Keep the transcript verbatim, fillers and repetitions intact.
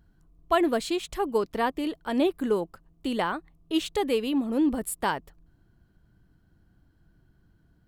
पण वशिष्ठ गोत्रातील अनेक लोक तिला इष्टदेवी म्हणून भजतात.